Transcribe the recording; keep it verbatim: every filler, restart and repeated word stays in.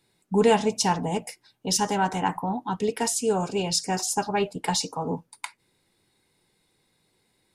Gure Richardek, esate baterako, aplikazio horri esker zerbait ikasiko du.